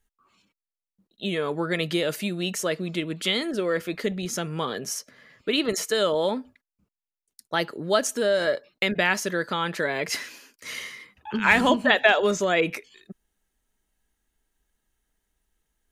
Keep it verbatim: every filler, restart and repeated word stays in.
you know, we're going to get a few weeks like we did with Jins, or if it could be some months. But even still, like, what's the ambassador contract? I hope that that was like